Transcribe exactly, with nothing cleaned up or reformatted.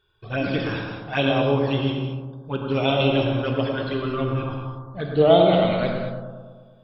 الفاتحة على روحه والدعاء له بالرحمة والمغفرة. الدعاء